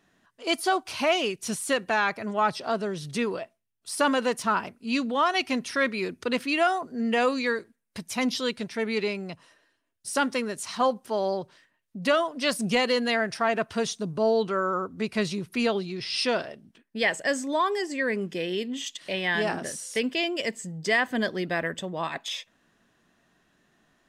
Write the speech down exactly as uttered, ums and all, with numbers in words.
It's okay to sit back and watch others do it some of the time. You want to contribute, but if you don't know you're potentially contributing something that's helpful, don't just get in there and try to push the boulder because you feel you should. Yes, as long as you're engaged and yes. thinking, it's definitely better to watch.